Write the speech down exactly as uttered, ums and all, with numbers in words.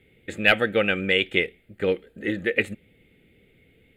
is never going to make it go. It's